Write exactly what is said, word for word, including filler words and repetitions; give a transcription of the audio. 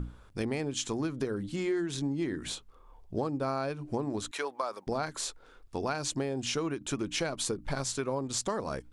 They managed to live there years and years. One died, one was killed by the blacks. The last man showed it to the chaps that passed it on to Starlight.